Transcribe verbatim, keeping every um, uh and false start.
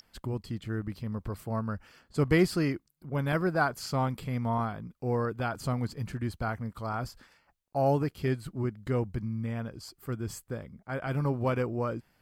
school teacher who became a performer. So basically, whenever that song came on or that song was introduced back in class, all the kids would go bananas for this thing. I, I don't know what it was.